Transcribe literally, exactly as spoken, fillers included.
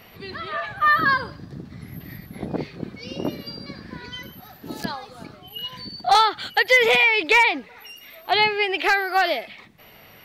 Oh, I just hit it again. I don't think the camera got it.